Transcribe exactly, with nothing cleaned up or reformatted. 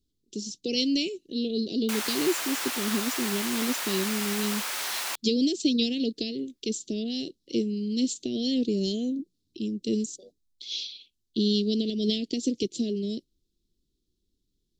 Entonces, por ende, lo, a los locales los que trabajamos en el bar no les pagamos muy bien. Llegó una señora local que estaba en un estado de ebriedad intenso. Y bueno, la moneda acá es el quetzal, ¿no?